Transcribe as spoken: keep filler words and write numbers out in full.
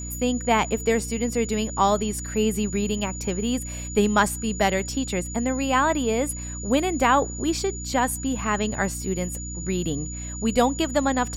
think that if their students are doing all these crazy reading activities, they must be better teachers. And the reality is, when in doubt, we should just be having our students reading. We don't give them enough